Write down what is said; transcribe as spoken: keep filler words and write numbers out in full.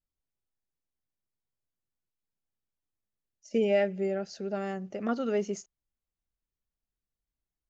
Sì, è vero, assolutamente. Ma tu dove sei